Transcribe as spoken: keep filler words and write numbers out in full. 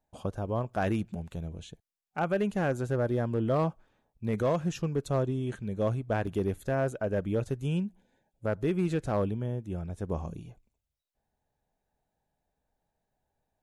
مخاطبان غریب ممکنه باشه. اول اینکه حضرت ولی امرالله نگاهشون به تاریخ نگاهی برگرفته از ادبیات دین و به ویژه تعالیم دیانت بهائیه.